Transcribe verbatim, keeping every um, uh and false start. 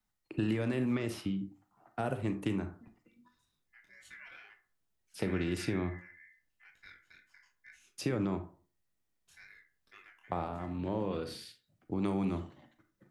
Lionel Messi, Argentina. Segurísimo. ¿Sí o no? Vamos. Uno, uno.